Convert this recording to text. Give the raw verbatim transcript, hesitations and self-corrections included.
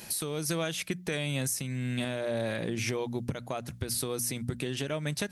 Pessoas eu acho que tem, assim, é, jogo pra quatro pessoas, assim, porque geralmente é